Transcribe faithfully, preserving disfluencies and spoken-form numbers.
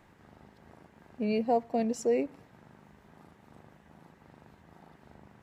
You need help going to sleep?